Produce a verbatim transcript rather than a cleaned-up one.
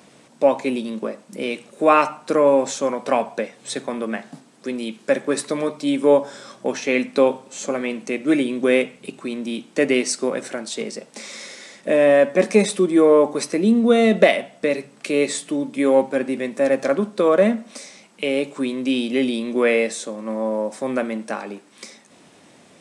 poche lingue e quattro sono troppe secondo me, quindi per questo motivo ho scelto solamente due lingue e quindi tedesco e francese. Eh, perché studio queste lingue? Beh, perché studio per diventare traduttore e quindi le lingue sono fondamentali.